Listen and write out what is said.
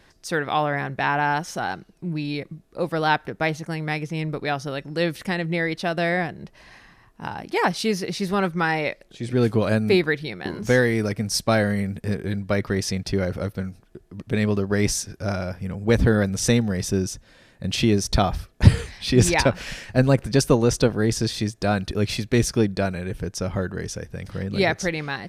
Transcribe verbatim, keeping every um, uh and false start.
sort of all around badass. Um, we overlapped at Bicycling Magazine, but we also like lived kind of near each other. And uh, yeah, she's she's one of my she's really cool and favorite humans. Very like inspiring in, in bike racing too. I've I've been been able to race uh, you know with her in the same races, and she is tough. she is yeah. tough. And like the, just the list of races she's done, to, like she's basically done it if it's a hard race, I think, right? Like yeah, pretty much.